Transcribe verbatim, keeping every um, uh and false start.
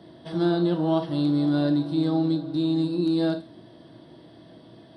الرحمن الرحيم مالك يوم الدين إياك